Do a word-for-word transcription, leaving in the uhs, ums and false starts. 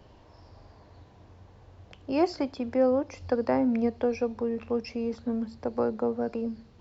если тебе лучше тогда и мне тоже будет лучше если мы с тобой говорим